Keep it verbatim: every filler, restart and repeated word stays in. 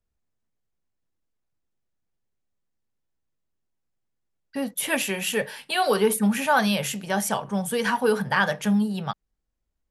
对，确实是因为我觉得《雄狮少年》也是比较小众，所以它会有很大的争议嘛。